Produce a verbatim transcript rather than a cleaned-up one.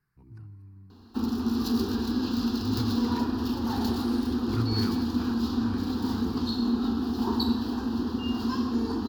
겁니다. 음... 어렵네요.